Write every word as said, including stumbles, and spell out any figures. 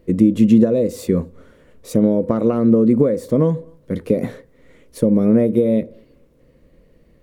di Gigi D'Alessio. Stiamo parlando di questo, no? Perché insomma non è che